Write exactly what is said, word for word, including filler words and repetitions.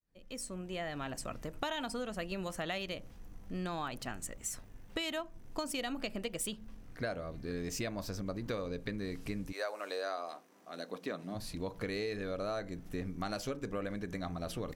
Es un día de mala suerte. Para nosotros aquí en Voz al Aire no hay chance de eso. Pero consideramos que hay gente que sí. Claro, decíamos hace un ratito, depende de qué entidad uno le da a la cuestión, ¿no? Si vos creés de verdad que te es mala suerte, probablemente tengas mala suerte.